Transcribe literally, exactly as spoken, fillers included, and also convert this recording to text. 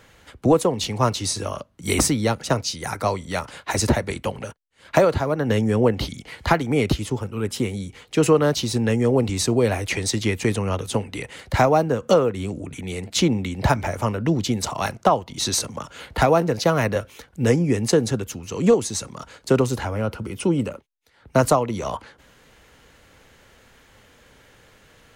不过这种情况其实、哦、也是一样，像挤牙膏一样，还是太被动了。还有台湾的能源问题，它里面也提出很多的建议，就说呢，其实能源问题是未来全世界最重要的重点。台湾的二零五零年净零碳排放的路径草案到底是什么？台湾的将来的能源政策的主轴又是什么？这都是台湾要特别注意的。那照例哦，